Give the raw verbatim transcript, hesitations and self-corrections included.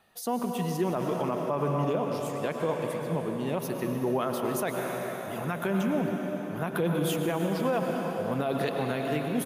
Sans, comme tu disais, on n'a on a pas Von Miller, je suis d'accord, effectivement, Von Miller, c'était le numéro un sur les sacs. Mais on a quand même du monde. On a quand même de super bons joueurs. On a, on a Greg Goose,